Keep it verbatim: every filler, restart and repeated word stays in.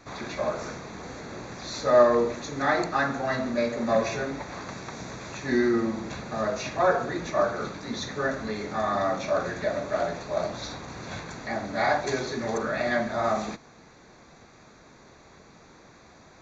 to charge it. So tonight I'm going to make a motion to uh, chart, recharter these currently uh, chartered Democratic clubs. And that is in order, and um,